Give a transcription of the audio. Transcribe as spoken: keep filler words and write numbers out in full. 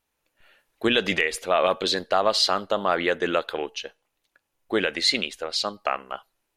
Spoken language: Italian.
Quella di destra rappresentava Santa Maria della Croce, quella di sinistra Sant'Anna.